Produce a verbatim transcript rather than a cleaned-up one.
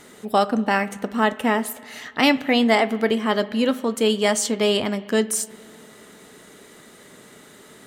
Welcome back to the podcast. I am praying that everybody had a beautiful day yesterday and a good